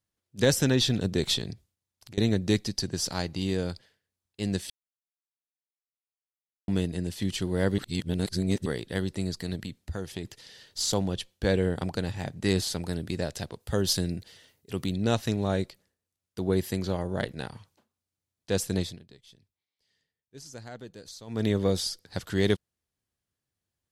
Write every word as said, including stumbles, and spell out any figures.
Destination addiction. Getting addicted to this idea in the moment in the future where everything is going to get great. Everything is going to be perfect. So much better. I'm going to have this. I'm going to be that type of person. It'll be nothing like the way things are right now. Destination addiction. This is a habit that so many of us have created.